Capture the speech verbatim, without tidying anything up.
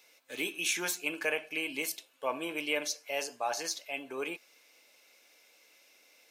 Reissues incorrectly list Tommy Williams as bassist and Dory